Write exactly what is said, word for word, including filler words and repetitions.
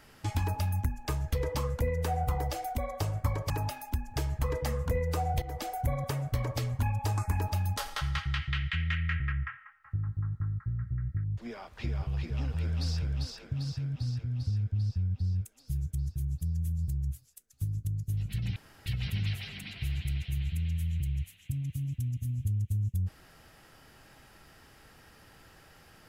We are people of the universe.